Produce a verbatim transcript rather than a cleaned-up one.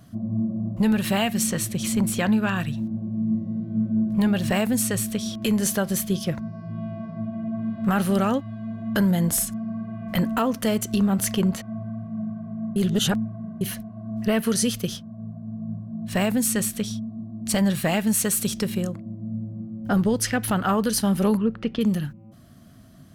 Nummer vijfenzestig sinds januari. Nummer vijfenzestig in de statistieken. Maar vooral een mens. En altijd iemands kind. Rij voorzichtig. vijfenzestig zijn er vijfenzestig te veel. Een boodschap van ouders van verongelukte kinderen.